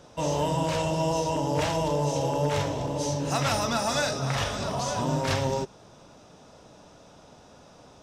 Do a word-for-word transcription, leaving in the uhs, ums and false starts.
همه همه همه